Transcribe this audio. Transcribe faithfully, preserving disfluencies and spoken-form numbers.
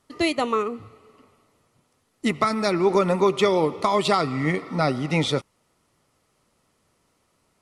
对的吗？一般的，如果能够救刀下鱼，那一定是。